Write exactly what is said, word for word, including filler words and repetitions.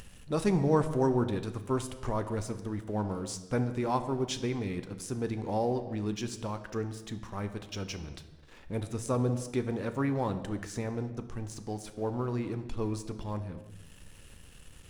Nothing more forwarded the first progress of the Reformers than the offer which they made of submitting all religious doctrines to private judgment, and the summons given every one to examine the principles formerly imposed upon him.